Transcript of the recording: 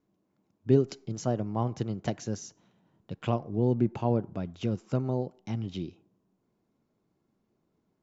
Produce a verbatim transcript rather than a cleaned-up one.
Built inside a mountain in Texas, the cloud will be powered by geothermal energy.